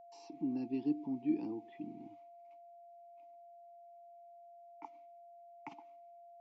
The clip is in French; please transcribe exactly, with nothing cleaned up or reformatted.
n'avait répondu à aucune.